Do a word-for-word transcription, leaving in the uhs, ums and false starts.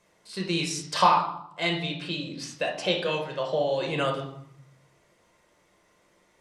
to these top M V Ps that take over the whole, you know, the